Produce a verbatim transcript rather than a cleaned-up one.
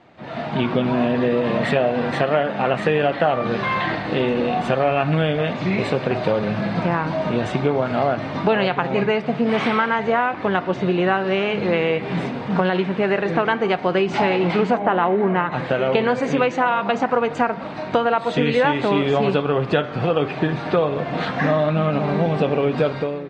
Y con el, o sea, cerrar a las seis de la tarde, eh, cerrar a las nueve, ¿sí? Es otra historia. Ya. Y así que bueno, a ver. Bueno, y a partir de este fin de semana ya, con la posibilidad de, eh, con la licencia de restaurante, ya podéis eh, incluso hasta la una. Hasta la que una, no sé si sí. vais a vais a aprovechar toda la posibilidad. Sí, sí, o, sí, vamos sí. a aprovechar todo lo que es todo. No, no, no, vamos a aprovechar todo.